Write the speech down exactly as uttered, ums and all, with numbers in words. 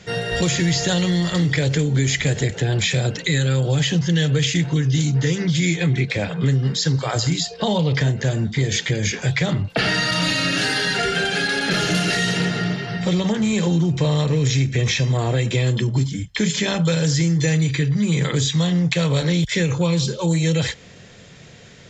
خۆشەویستانم ئەم کاتە و گەشت کاتێکتان شاد ئێرە واشنگتنە بەشی کوردی دەنگی ئەمریکا. من سمکو عزیز هەواڵەکانتان پێشکەش ئەەکەم. پەرلەمانی ئەوروپا ڕۆژی پێنجشەممە ڕایگەیاند و گوتی تورکیا بە زیندانیکردنی عوسمان کاڤالەی خێرخواز ئەوەی ڕەخ